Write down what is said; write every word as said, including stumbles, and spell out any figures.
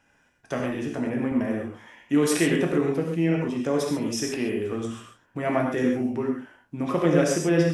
También, ese también es muy melo. Y vos que yo te pregunto aquí una cosita, vos que me dice que sos muy amante del fútbol, ¿nunca pensaste pues